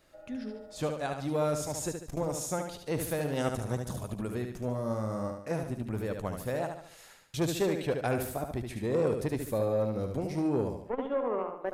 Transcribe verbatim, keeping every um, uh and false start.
du jour. Sur Ardiwa cent sept point cinq F M et internet w w w point r d w a point f r. Je suis avec Alpha Pétulet au téléphone. Bonjour. Bonjour.